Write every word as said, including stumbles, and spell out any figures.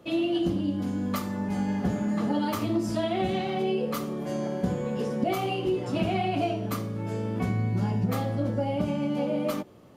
All I can say is, baby, take my breath away.